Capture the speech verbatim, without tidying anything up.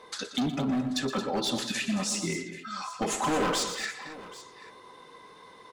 de implementer, but also of the financier. Of course,